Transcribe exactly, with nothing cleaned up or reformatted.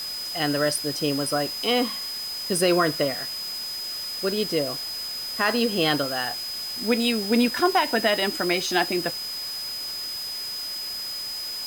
And the rest of the team was like, eh, because they weren't there. What do you do? How do you handle that? When you when you come back with that information, I think the